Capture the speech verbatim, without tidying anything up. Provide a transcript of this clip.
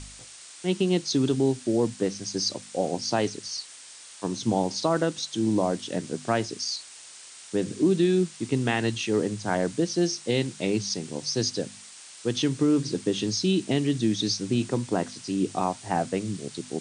making it suitable for businesses of all sizes, from small startups to large enterprises. With Odoo, you can manage your entire business in a single system, which improves efficiency and reduces the complexity of having multiple